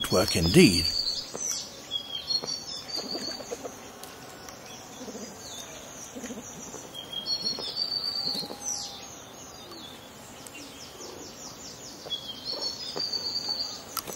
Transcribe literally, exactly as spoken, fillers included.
Work indeed.